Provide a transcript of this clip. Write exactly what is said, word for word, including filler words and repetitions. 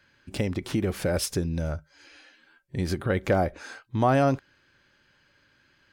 He came to Keto Fest, and uh, he's a great guy. My uncle